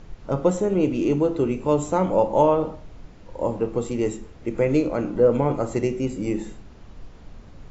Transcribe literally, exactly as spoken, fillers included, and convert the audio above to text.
A person may be able to recall some or all of the procedures, depending on the amount of sedatives used.